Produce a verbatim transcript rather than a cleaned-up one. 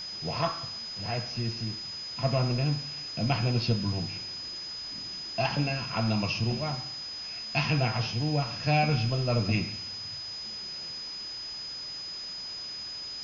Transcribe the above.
وحق الحياه السياسي حضر منهم ما احنا نشبههمش. احنا عندنا مشروع، احنا مشروع خارج من الارضيه.